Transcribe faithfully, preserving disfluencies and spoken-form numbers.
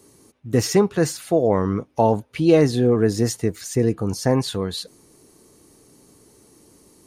The simplest form of piezoresistive silicon sensors